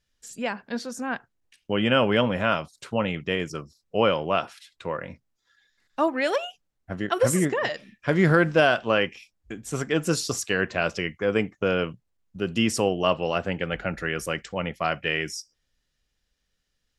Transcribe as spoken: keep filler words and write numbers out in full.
Yeah, it's just not. Well, you know, we only have twenty days of oil left, Tori. Oh, really? Have you? Oh, this have is you, good. Have you heard that? Like, it's just, it's just a scare tactic. I think the the diesel level, I think, in the country is like twenty-five days.